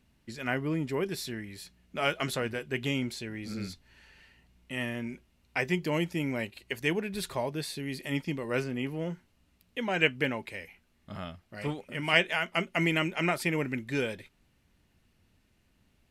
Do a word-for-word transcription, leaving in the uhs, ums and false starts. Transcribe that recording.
and I really enjoyed the series. No, I'm sorry, the the game series mm-hmm. is, and I think the only thing, like, if they would have just called this series anything but Resident Evil, it might have been okay. Uh huh. Right. But, it might. I, I mean, I'm I'm not saying it would have been good.